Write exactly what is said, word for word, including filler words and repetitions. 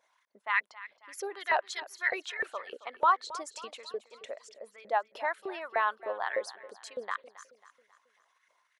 In fact, he sorted out chips very cheerfully and watched his teachers with interest as they dug carefully around the letters with the two knives.